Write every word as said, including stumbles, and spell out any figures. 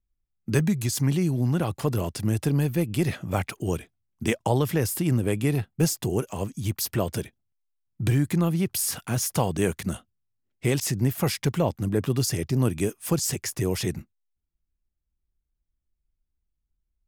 Det bygges millioner av kvadratmeter med vegger hvert år. De aller fleste innevegger består av gipsplater. Bruken av gips er stadig økende, helt siden de første platene ble produsert i Norge for seksti år siden.